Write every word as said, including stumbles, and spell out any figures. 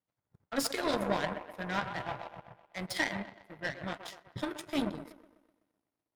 On a scale of one for not at all, and ten for very much, how much pain do you feel?